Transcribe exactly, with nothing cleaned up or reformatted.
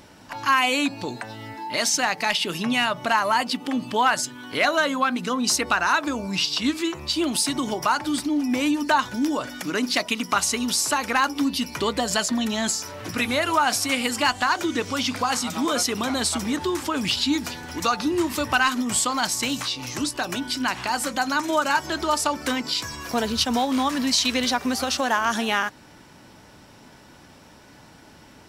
A Apple. Essa cachorrinha pra lá de pomposa. Ela e o amigão inseparável, o Steve, tinham sido roubados no meio da rua, durante aquele passeio sagrado de todas as manhãs. O primeiro a ser resgatado depois de quase duas semanas sumido foi o Steve. O doguinho foi parar no sol nascente, justamente na casa da namorada do assaltante. Quando a gente chamou o nome do Steve, ele já começou a chorar, a arranhar.